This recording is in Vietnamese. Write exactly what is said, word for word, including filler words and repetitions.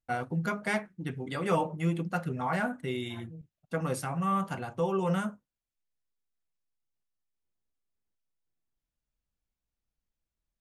ờ, cung cấp các dịch vụ giáo dục như chúng ta thường nói á, thì trong đời sống nó thật là tốt luôn á.